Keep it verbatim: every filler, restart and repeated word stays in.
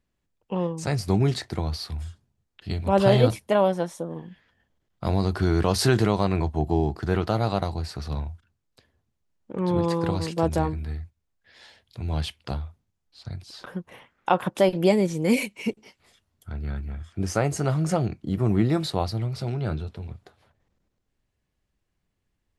어. 사이언스 너무 일찍 들어갔어. 그게 막 맞아, 파이어, 일찍 들어갔었어. 아마도 그 러셀 들어가는 거 보고 그대로 따라가라고 했어서 좀 일찍 어, 들어갔을 텐데, 맞아. 근데 너무 아쉽다. 사이언스. 아, 갑자기 미안해지네. 아니야, 아니야. 근데 사이언스는 항상, 이번 윌리엄스 와서는 항상 운이 안 좋았던 것 같아.